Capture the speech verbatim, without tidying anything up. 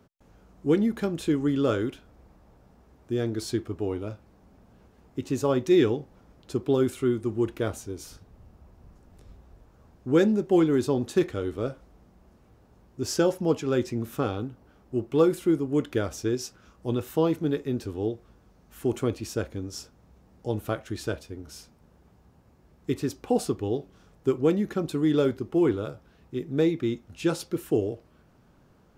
When you come to reload the Angus Super Boiler, it is ideal to blow through the wood gases. When the boiler is on tick over, the self-modulating fan will blow through the wood gases on a five minute interval for twenty seconds on factory settings. It is possible that when you come to reload the boiler, it may be just before